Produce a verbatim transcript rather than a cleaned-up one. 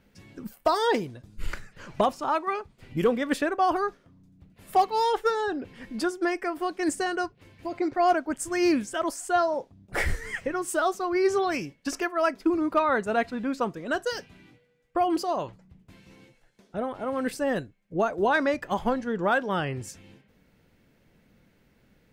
Fine. Buff Sagra? You don't give a shit about her? Fuck off then! Just make a fucking stand-up fucking product with sleeves. That'll sell. It'll sell so easily. Just give her like two new cards that actually do something, and that's it. Problem solved. I don't I don't understand. Why why make a hundred ride lines?